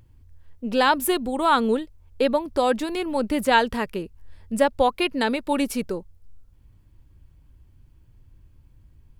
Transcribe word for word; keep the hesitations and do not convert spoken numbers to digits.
গ্লাভসে বুড়ো আঙুল এবং তর্জনীর মধ্যে জাল থাকে, যা পকেট নামে পরিচিত।